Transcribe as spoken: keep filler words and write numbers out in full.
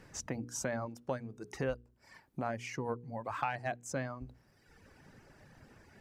Distinct sounds, playing with the tip. Nice short, more of a hi-hat sound.